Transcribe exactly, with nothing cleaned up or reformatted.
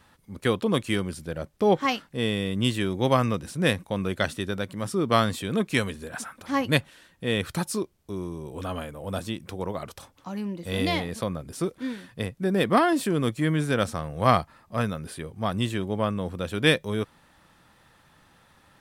京都の清水寺と、はい、えー、にじゅうごばんのですね今度行かせていただきます播州の清水寺さんというね、はい、えー、ふたつお名前の同じところがあると。あるんですよね、えー、そうなんです、うん、えでね播州の清水寺さんはあれなんですよ、まあ、にじゅうごばんのお札所でおよ